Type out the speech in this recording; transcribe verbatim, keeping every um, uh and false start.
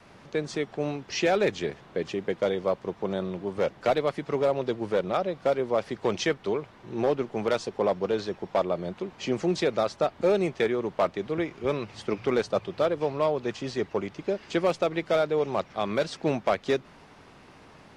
Atenție cum și alege pe cei pe care îi va propune în guvern. Care va fi programul de guvernare, care va fi conceptul, modul cum vrea să colaboreze cu Parlamentul și în funcție de asta, în interiorul partidului, în structurile statutare, vom lua o decizie politică ce va stabili calea de urmat. Am mers cu un pachet